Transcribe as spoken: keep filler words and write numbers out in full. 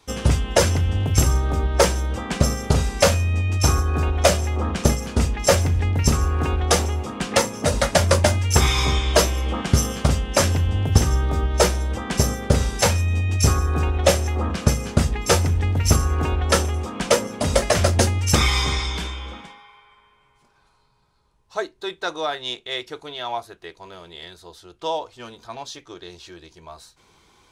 はい、といった具合に、えー、曲に合わせてこのように演奏すると非常に楽しく練習できます。